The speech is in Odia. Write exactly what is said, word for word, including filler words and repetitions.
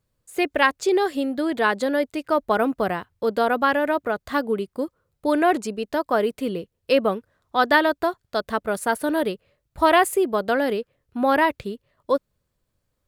ସେ ପ୍ରାଚୀନ ହିନ୍ଦୁ ରାଜନୈତିକ ପରମ୍ପରା ଓ ଦରବାରର ପ୍ରଥାଗୁଡ଼ିକୁ ପୁନର୍ଜୀବିତ କରିଥିଲେ ଏବଂ ଅଦାଲତ ତଥା ପ୍ରଶାସନରେ ଫରାସୀ ବଦଳରେ ମରାଠୀ ଓ